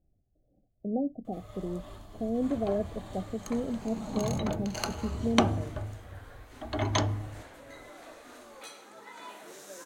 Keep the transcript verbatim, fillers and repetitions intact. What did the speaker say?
In that capacity, Klein developed a specialty in healthcare and constitutional methods.